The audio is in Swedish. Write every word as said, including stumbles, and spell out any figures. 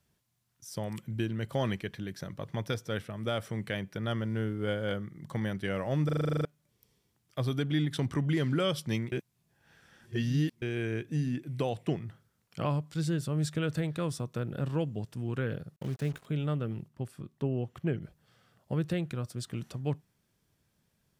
som bilmekaniker till exempel. Att man testar fram, det här funkar inte. Nej, men nu eh, kommer jag inte göra om det. Alltså det blir liksom problemlösning i, eh, i datorn. Ja, precis. Om vi skulle tänka oss att en, en robot vore, om vi tänker skillnaden på då och nu. Om vi tänker att vi skulle ta bort